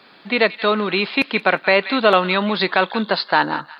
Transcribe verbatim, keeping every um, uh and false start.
Director honorífic i perpetu de la Unió Musical Contestana.